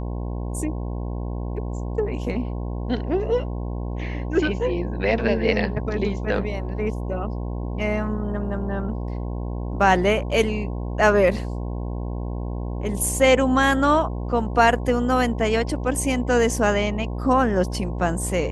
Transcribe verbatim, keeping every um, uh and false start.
Sí, te dije. Sí, sí, es Muy bien, verdadera. me fue súper Listo. bien, listo. Em, nam, nam, nam. Vale, el, a ver, el ser humano comparte un noventa y ocho por ciento de su A D N con los chimpancés.